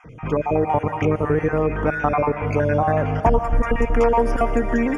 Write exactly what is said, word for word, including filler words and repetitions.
Don't worry about that. All pretty girls have to be